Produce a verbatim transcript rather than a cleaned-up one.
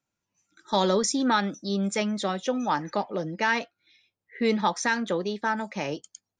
何老師問現正在中環覺倫街勸學生早啲返屋企